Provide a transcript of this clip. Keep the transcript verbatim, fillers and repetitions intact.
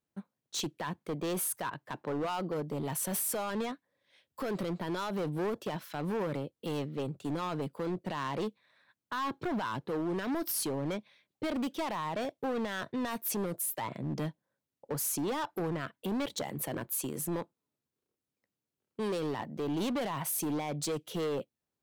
città tedesca capoluogo della Sassonia, con trentanove voti a favore e ventinove contrari, ha approvato una mozione per dichiarare una Nazi-Notstand, ossia una emergenza nazismo. Nella delibera si legge che